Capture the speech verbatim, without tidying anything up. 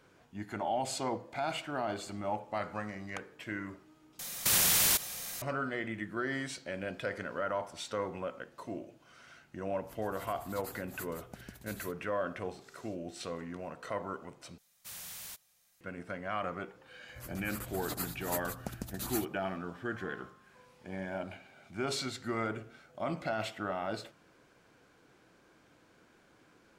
You can also pasteurize the milk by bringing it to one hundred eighty degrees and then taking it right off the stove and letting it cool. You don't want to pour the hot milk into a into a jar until it cools, so you want to cover it with some anything out of it and then pour it in the jar and cool it down in the refrigerator. And this is good unpasteurized.